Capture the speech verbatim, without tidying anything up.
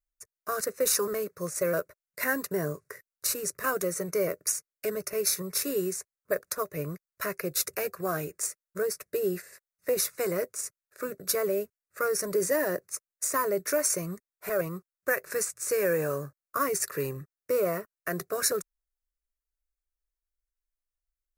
artificial maple syrup, canned milk, cheese powders and dips, imitation cheese, whipped topping, packaged egg whites, roast beef, fish fillets, fruit jelly, frozen desserts, salad dressing, herring, breakfast cereal, ice cream, beer, and bottled